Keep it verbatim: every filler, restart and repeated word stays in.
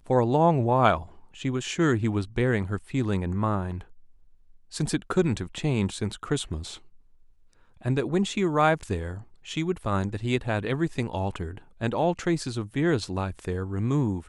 For a long while she was sure he was bearing her feeling in mind, since it couldn't have changed since Christmas, and that when she arrived there she would find that he had had everything altered and all traces of Vera's life there removed.